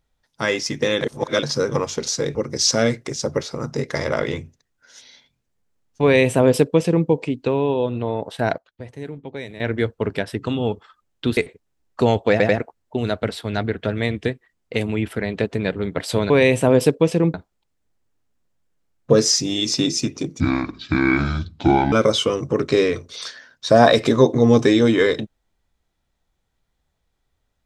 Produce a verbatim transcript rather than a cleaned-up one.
Ahí sí tener ganas de conocerse porque sabes que esa persona te caerá bien. Pues a veces puede ser un poquito, no, o sea, puedes tener un poco de nervios porque así como tú, se- como puedes ver con una persona virtualmente, es muy diferente a tenerlo en persona. Pues a veces puede ser un... Pues sí, sí, sí, ti- tienes toda la razón porque, o sea, es que co- como te digo, yo,